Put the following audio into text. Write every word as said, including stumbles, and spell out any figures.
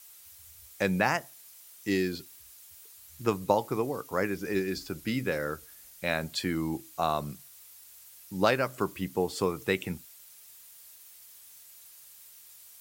And that is the bulk of the work, right? Is, is to be there and to um, light up for people so that they can